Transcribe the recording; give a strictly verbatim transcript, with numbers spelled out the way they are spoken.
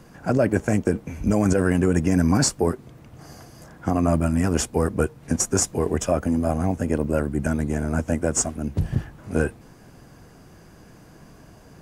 I'd like to think that no one's ever going to do it again in my sport. I don't know about any other sport, but it's this sport we're talking about, and I don't think it'll ever be done again, and I think that's something that